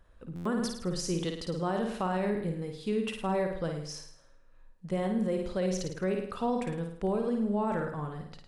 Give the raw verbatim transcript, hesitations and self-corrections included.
once proceeded to light a fire in the huge fireplace. Then they placed a great cauldron of boiling water on it.